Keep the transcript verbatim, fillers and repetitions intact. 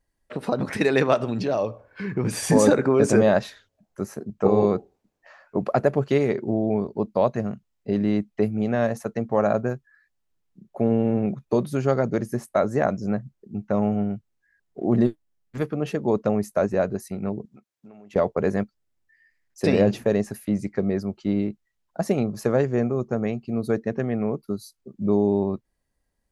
que o Flamengo teria levado o Mundial. Eu vou ser Pô, sincero com eu você. também acho. Tô, se- tô- O, o- até porque o, o Tottenham, ele termina essa temporada com todos os jogadores extasiados, né? Então, o Liverpool não chegou tão extasiado assim no, no Mundial, por exemplo. Você vê a sim, diferença física mesmo que... Assim, você vai vendo também que nos oitenta minutos do,